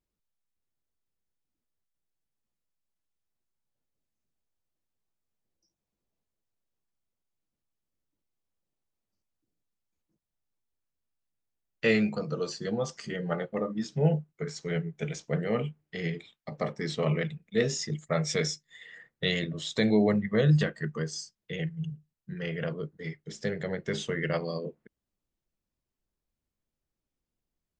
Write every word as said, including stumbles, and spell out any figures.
En cuanto a los idiomas que manejo ahora mismo, pues obviamente el español, el- aparte de eso hablo el inglés y el francés. Eh, los tengo a buen nivel, ya que pues eh, me gradué, eh, pues técnicamente soy graduado